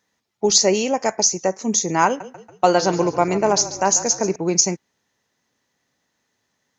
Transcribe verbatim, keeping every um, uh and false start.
Posseir la capacitat funcional pel desenvolupament de les tasques que li puguin ser encomandades.